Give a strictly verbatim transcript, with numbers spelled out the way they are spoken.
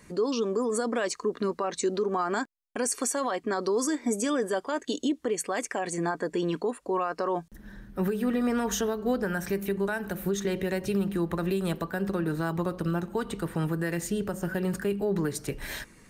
должен был забрать крупную партию дурмана, расфасовать на дозы, сделать закладки и прислать координаты тайников куратору. В июле минувшего года на след фигурантов вышли оперативники Управления по контролю за оборотом наркотиков эм вэ дэ России по Сахалинской области.